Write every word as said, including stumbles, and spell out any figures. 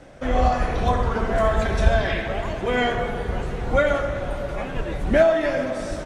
We are in corporate America today, where, where millions